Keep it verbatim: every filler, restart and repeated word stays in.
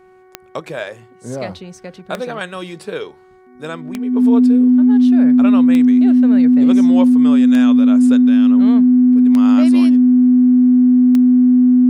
Okay. Sketchy, yeah. sketchy person. I think I might know you too. Did I, we meet before too? I'm not sure. I don't know, maybe. You have a familiar face. You're looking more familiar now that I sat down and mm. put my eyes maybe on you.